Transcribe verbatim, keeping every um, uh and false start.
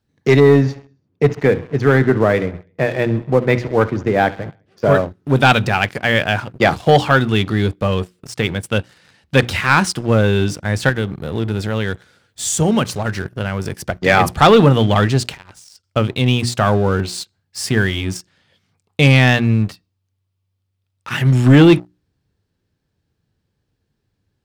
It is. It's good. It's very good writing, and, and what makes it work is the acting. So, without a doubt, I, I yeah. wholeheartedly agree with both statements. The the cast was, I started to allude to this earlier, so much larger than I was expecting. Yeah. It's probably one of the largest casts of any Star Wars series, and I'm really